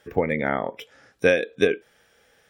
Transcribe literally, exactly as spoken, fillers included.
pointing out that that